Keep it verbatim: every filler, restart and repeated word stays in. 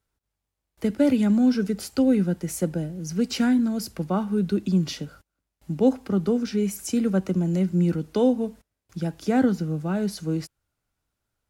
Тепер я можу відстоювати себе, звичайно, з повагою до інших. Бог продовжує зцілювати мене в міру того, як я розвиваю свою